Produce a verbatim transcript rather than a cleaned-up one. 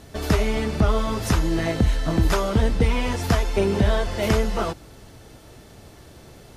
I'm gonna dance like ain't nothing wrong.